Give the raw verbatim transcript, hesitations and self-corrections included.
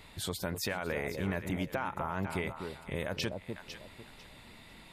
sostanziale inattività, ha anche eh, accettato